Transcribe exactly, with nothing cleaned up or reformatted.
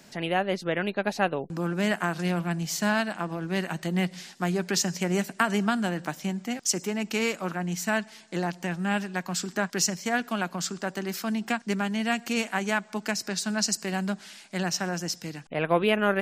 Sanidades, Verónica Casado. Volver a reorganizar, a volver a tener mayor presencialidad a demanda del paciente. Se tiene que organizar el alternar la consulta presencial con la consulta telefónica de manera que haya pocas personas esperando en las salas de espera. El Gobierno